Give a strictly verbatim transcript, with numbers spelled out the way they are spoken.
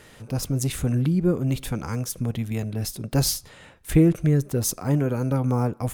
dass man sich von Liebe und nicht von Angst motivieren lässt. Und das fehlt mir das ein oder andere Mal auf